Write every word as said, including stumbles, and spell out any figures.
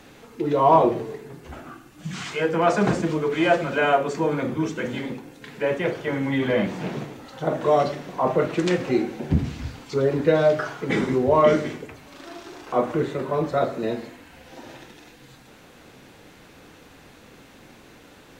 И это в особенности благоприятно для обусловленных душ, таким, для тех, кем мы являемся. Have got opportunity to enter into the world of Krishna consciousness.